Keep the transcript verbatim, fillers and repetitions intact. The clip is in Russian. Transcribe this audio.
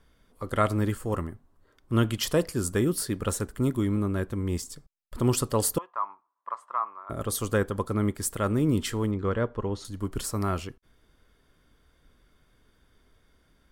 аграрной реформе. Многие читатели сдаются и бросают книгу именно на этом месте. Потому что Толстой там пространно рассуждает об экономике страны, ничего не говоря про судьбу персонажей.